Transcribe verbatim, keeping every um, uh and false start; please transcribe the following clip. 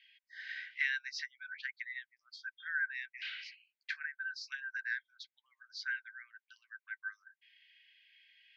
And they said, you better take an ambulance. So I put her in an ambulance. twenty minutes later, that ambulance pulled over to the side of the road and delivered my brother.